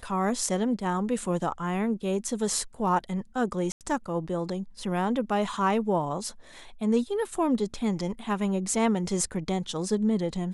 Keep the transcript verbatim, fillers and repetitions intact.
Kara set him down before the iron gates of a squat and ugly stucco building surrounded by high walls, and the uniformed attendant, having examined his credentials, admitted him.